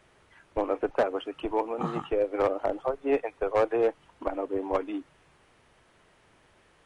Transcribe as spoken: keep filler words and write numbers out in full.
مناسب تر باشه که به عنوان یکی از راه‌حل‌های انتقال منابع مالی